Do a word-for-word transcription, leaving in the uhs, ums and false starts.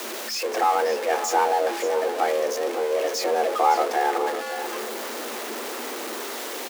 Si trova nel piazzale alla fine del paese, in direzione Recoaro Terme.